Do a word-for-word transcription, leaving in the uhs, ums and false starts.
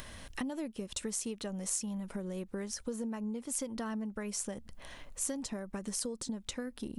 Another gift received on the scene of her labors was the magnificent diamond bracelet sent her by the Sultan of Turkey